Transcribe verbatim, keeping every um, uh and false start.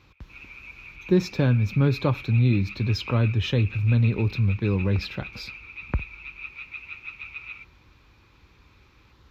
This term is most often used to describe the shape of many automobile racetracks.